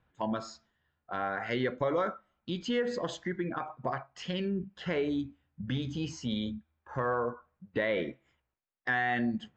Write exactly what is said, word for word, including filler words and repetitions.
Thomas uh, Hayapolo. E T Fs are scooping up about ten K B T C per day. And